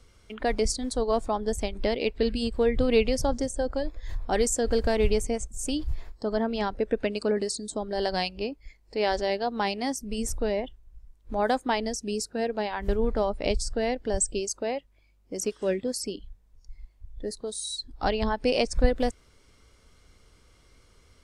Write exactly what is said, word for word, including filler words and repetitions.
इनका डिस्टेंस होगा from the centre, it will be equal to radius of this circle, और इस circle का रेडियस है सी। तो अगर हम यहाँ पे परपेंडिकुलर डिस्टेंस फॉर्मूला लगाएंगे तो ये आ जाएगा minus B square mod of minus B square by under root of H square plus के स्क्वायर इज इक्वल टू सी। तो इसको, और यहाँ पे एच स्क्वायर प्लस